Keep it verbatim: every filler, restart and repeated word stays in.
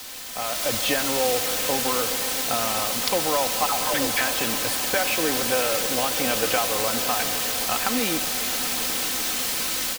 Uh, a general over uh, overall platform expansion, especially with the launching of the Java runtime. Uh, how many